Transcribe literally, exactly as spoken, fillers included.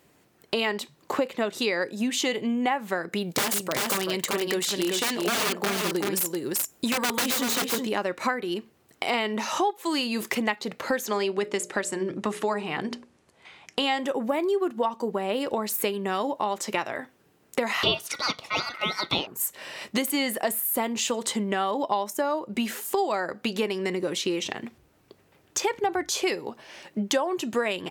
And quick note here, you should never be desperate, desperate going into going a negotiation, into a negotiation or you're going, going to lose your relationship with the other party. And hopefully you've connected personally with this person beforehand. And when you would walk away or say no altogether. There has to be problems. This is essential to know also before beginning the negotiation. Tip number two, don't bring